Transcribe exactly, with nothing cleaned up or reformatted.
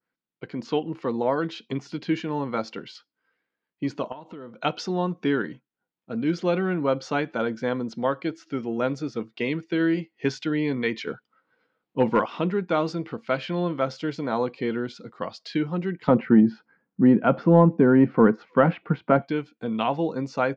a consultant for large institutional investors. He's the author of Epsilon Theory, a newsletter and website that examines markets through the lenses of game theory, history, and nature. Over one hundred thousand professional investors and allocators across two hundred countries read Epsilon Theory for its fresh perspective and novel insights